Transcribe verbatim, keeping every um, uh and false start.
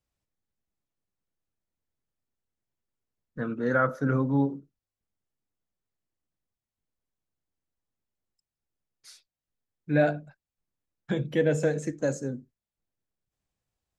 كان بيلعب في الهجوم. لا. كده س- ست أسئلة.